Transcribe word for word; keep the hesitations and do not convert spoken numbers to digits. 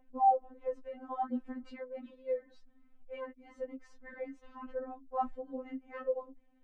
Baldwin has been on the frontier many years and is an experienced hunter of buffalo and antelope.